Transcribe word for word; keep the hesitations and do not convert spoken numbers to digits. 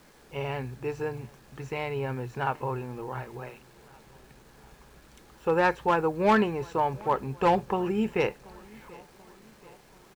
and Byzantium is not voting the right way. So that's why the warning is so important. Don't believe it.